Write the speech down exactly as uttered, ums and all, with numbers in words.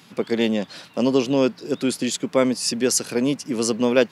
поколение, оно должно эту историческую память в себе сохранить и возобновлять